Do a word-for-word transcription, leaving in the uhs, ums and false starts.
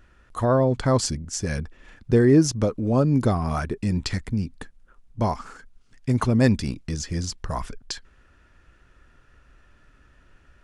Karl Tausig said, "There is but one God in technique, Bach, and Clementi is his prophet."